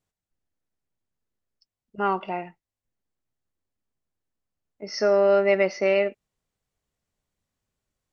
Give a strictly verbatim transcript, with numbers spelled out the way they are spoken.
No, claro. Eso debe ser